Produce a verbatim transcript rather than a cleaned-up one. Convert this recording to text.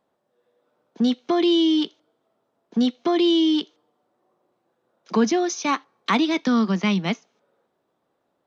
日暮里、日暮里。ご乗車ありがとうございます。